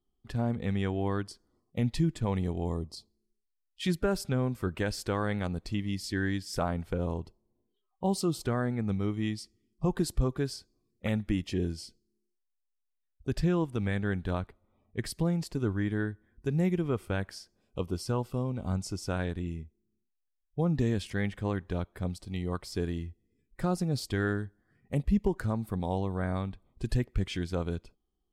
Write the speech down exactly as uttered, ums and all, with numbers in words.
two-time Emmy Awards, and two Tony Awards. She's best known for guest starring on the T V series Seinfeld, also starring in the movies Hocus Pocus and Beaches. The Tale of the Mandarin Duck explains to the reader the negative effects of the cell phone on society. One day a strange-colored duck comes to New York City, causing a stir, and people come from all around to take pictures of it.